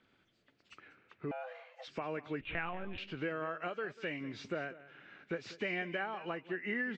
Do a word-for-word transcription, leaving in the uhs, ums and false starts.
who is follically challenged. There are other things that that stand out, like your ears